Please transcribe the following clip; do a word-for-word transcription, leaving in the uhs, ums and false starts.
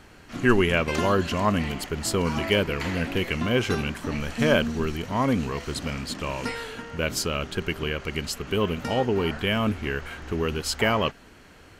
Here we have a large awning that's been sewn together. We're going to take a measurement from the head where the awning rope has been installed. That's uh, typically up against the building, all the way down here to where the scallop